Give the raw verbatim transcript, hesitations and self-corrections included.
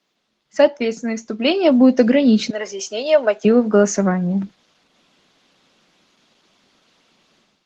Соответственно, вступление будет ограничено разъяснением мотивов голосования.